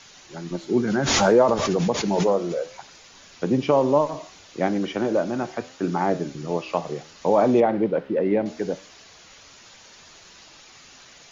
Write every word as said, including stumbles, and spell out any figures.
يعني مسؤول هناك هيعرف يظبط لي موضوع الحجز. فدي ان شاء الله يعني مش هنقلق منها في حته الميعاد اللي هو الشهر. يعني هو قال لي يعني بيبقى في ايام كده